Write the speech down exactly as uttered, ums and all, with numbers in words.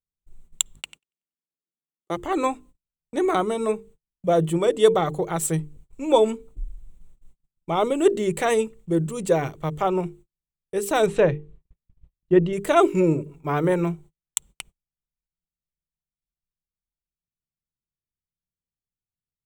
Papa no ne maame no ba dwumadie baako ase. Mmom, maame no di kan beduru gya papa no. Esan sɛ ye di kan hu maame no.